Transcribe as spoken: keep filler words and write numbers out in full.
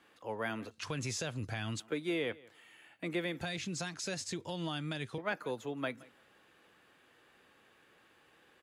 or around twenty-seven pounds per year. And giving patients access to online medical records will make